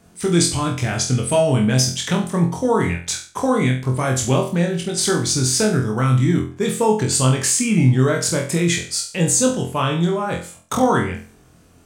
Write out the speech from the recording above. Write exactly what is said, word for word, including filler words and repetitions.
For this podcast and the following message come from Corient. Corient provides wealth management services centered around you. They focus on exceeding your expectations and simplifying your life. Corient.